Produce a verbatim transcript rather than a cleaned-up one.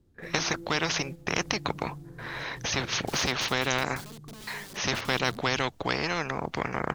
Ese cuero sintético, po. Si, fu- si fuera, si fuera cuero, cuero, no, pues no.